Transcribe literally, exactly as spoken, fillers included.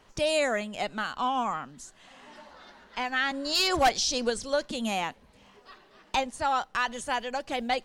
staring at my arms. And I knew what she was looking at. And so I decided, okay, make